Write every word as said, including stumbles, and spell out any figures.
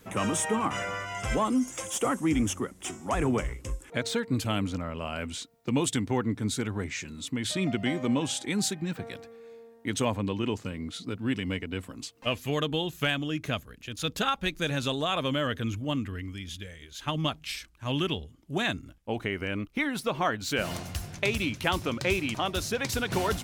Become a star. One, start reading scripts right away. At certain times in our lives, the most important considerations may seem to be the most insignificant. It's often the little things that really make a difference. Affordable family coverage. It's a topic that has a lot of Americans wondering these days. How much? How little? When? Okay then, here's the hard sell. eighty, count them, eighty Honda Civics and Accords